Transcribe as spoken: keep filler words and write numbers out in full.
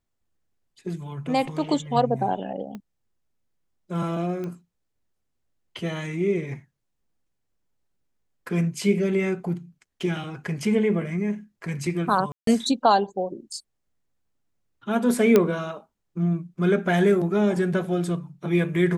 Net तो waterfall ही कुछ और नहीं है। बता रहा है। आ, क्या है ये? कंचीकल या कुछ? क्या? कंचीकल ही पढ़ेंगे। कंचीकल हाँ, फॉल्स। कंचिकाल फॉल्स। हाँ तो सही होगा। हम्म, मतलब पहले होगा अजंता फॉल्स, अब अभी अपडेट